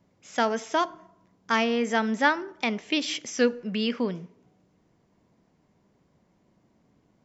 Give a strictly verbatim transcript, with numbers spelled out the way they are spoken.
soursop, Air Zam Zam and fish soup bee hoon